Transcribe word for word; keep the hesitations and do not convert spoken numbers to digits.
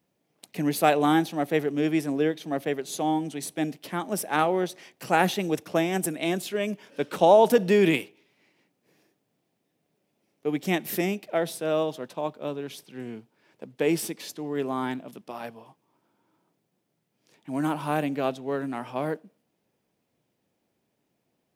can recite lines from our favorite movies and lyrics from our favorite songs. We spend countless hours clashing with clans and answering the call to duty. But we can't think ourselves or talk others through the basic storyline of the Bible. And we're not hiding God's word in our heart.